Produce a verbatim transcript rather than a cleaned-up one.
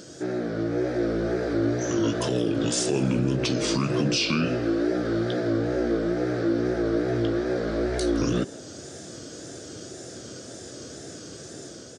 and I call the fundamental frequency.